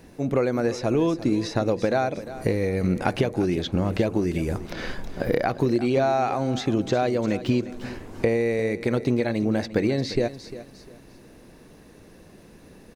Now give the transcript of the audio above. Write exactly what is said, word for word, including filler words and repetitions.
un problema de salud y se ha de operar, eh, ¿a qué acudís? ¿No? ¿A qué acudiría? Eh, acudiría a un cirujà y a un equip eh, que no tinguera ninguna experiencia.